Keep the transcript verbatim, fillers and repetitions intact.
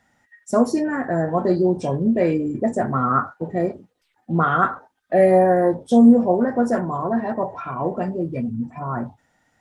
首先咧，誒、呃，我哋要準備一隻馬 ，OK？ 馬誒、呃、最好咧，嗰隻馬咧係一個跑緊嘅形態。